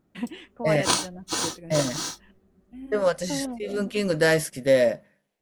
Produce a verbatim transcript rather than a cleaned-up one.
怖いやつじゃなくてって感じ。ええ。でも私、スティーブン・キング大好きで、